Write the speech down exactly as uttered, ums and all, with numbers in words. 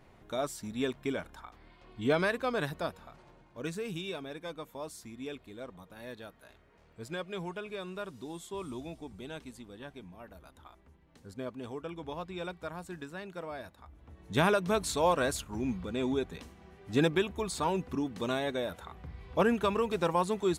का serial killer था। ये अमेरिका में रहता था और इसे ही अमेरिका का फर्स्ट सीरियल किलर बताया जाता है। इसने अपने होटल के अंदर दो सौ लोगों को बिना किसी वजह के मार डाला था। इसने अपने होटल को बहुत ही अलग तरह से डिजाइन करवाया था, जहां लगभग सौ रेस्ट रूम बने हुए थे जिन्हें बिल्कुल साउंड प्रूफ बनाया गया था और इन कमरों के दरवाजों को इस